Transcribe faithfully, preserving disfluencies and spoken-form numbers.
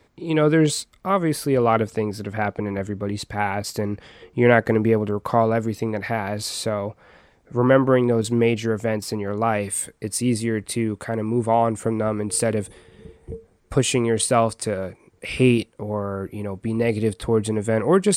You know, there's obviously a lot of things that have happened in everybody's past, and you're not going to be able to recall everything that has. So remembering those major events in your life, it's easier to kind of move on from them instead of pushing yourself to hate or, you know, be negative towards an event or just